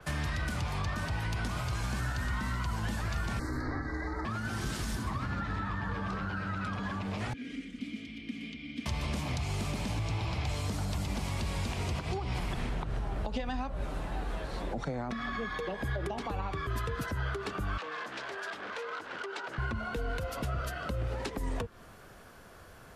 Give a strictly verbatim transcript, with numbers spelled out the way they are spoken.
โอเคไหมครับโอเคครับเดี๋ยวผมต้องไปแล้วครับ